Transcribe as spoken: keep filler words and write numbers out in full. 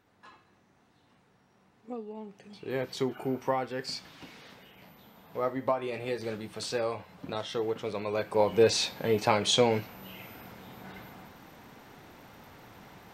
For a long time. So yeah, two cool projects. Well, everybody in here is gonna be for sale. Not sure which ones I'm gonna let go of this anytime soon.